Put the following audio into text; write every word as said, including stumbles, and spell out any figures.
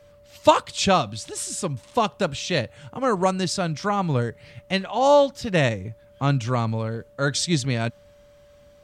Fuck Chubbs. This is some fucked up shit. I'm going to run this on Drama Alert. And all today on Drama Alert, or excuse me, on